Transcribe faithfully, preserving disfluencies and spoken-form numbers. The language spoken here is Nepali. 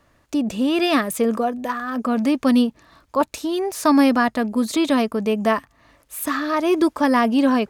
ती धेरै हासिल गर्दागर्दै पनि कठिन समयबाट गुज्रिरहेको देख्दा साह्रै दुःख लागिरहेको छ।